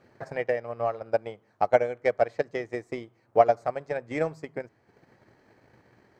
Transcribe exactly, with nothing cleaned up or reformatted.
vaccinate అయిన ఉన్న వాళ్ళందరినీ అక్కడికే పరీక్షలు చేసేసి వాళ్ళకి సంబంధించిన జీనోమ్ సీక్వెన్స్